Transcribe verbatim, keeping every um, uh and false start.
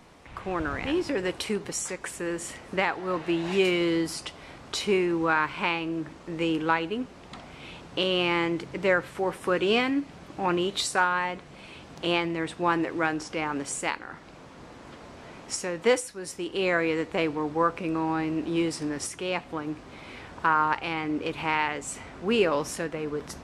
corner in. These are the two by sixes that will be used to uh, hang the lighting, and they're four foot in on each side, and there's one that runs down the center. So this was the area that they were working on using the scaffolding, uh, and it has wheels so they would